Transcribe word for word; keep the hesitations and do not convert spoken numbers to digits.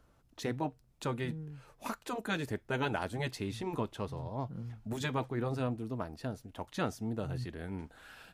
제법적인 음. 확정까지 됐다가 나중에 재심 거쳐서 음. 무죄 받고 이런 사람들도 많지 않습니다. 적지 않습니다, 사실은.